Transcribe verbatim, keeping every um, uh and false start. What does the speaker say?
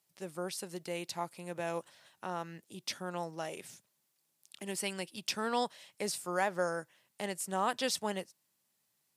the verse of the day talking about um, eternal life. And it was saying like eternal is forever, and it's not just when it's